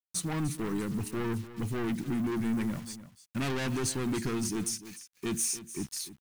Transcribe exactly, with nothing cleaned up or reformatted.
one for you before before we, we move anything else. And I love this one because it's it's it's